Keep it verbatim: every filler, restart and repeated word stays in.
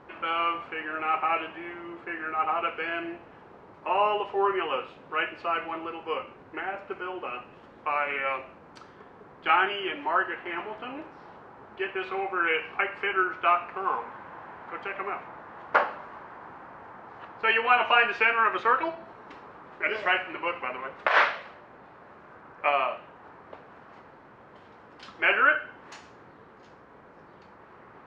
Of figuring out how to do, figuring out how to bend, all the formulas right inside one little book. Math to Build On by uh, Johnny and Margaret Hamilton. Get this over at pipefitters dot com. Go check them out. So you want to find the center of a circle? That is right from the book, by the way. Uh, measure it.